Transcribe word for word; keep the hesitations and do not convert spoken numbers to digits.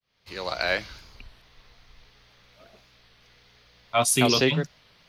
Heal at A. How's C looking? Secret?